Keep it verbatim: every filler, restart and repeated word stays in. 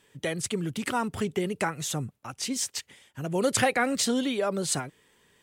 Danske Melodi Grand Prix denne gang som artist. Han har vundet tre gange tidligere med sang